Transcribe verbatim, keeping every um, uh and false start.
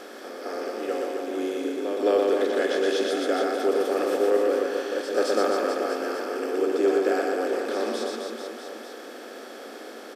Um, you know, we love the congratulations we got for the Final Four, but that's, that's not on our mind now. You know, we'll deal with that when it comes.